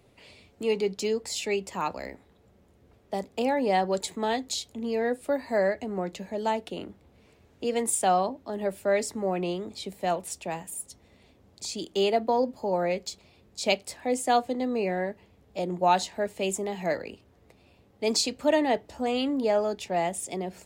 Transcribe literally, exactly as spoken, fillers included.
near the Duke Street Tower. That area was much nearer for her and more to her liking. Even so, on her first morning, she felt stressed. She ate a bowl of porridge, checked herself in the mirror, and washed her face in a hurry. Then she put on a plain yellow dress and a